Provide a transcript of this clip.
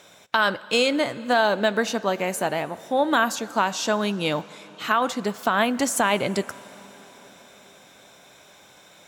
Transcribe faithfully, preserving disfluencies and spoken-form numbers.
Um, in the membership, like I said, I have a whole masterclass showing you how to define, decide, and declare